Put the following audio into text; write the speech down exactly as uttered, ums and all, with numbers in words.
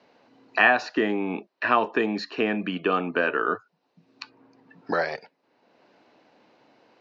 asking how things can be done better. Right.